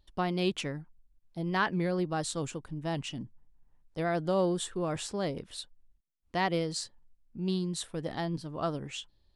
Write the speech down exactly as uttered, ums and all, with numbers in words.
by nature and not merely by social convention. There are those who are slaves, that is, means for the ends of others.